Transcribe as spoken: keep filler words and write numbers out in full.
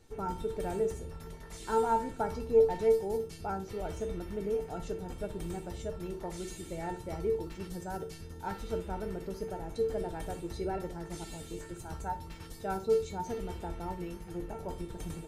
पाँच सौ तिरालीस। आम आदमी पार्टी के अजय को पाँच सौ अड़सठ मत मिले और भाजपा की मीना कश्यप ने कांग्रेस की तैयार तैयारी को तीन हजार आठ सौ संतावन मतों से पराजित कर लगातार दूसरी बार विधानसभा पहुंचे। इसके साथ साथ चार सौ छियासठ मतदाताओं ने नोटा को अपनी पसंद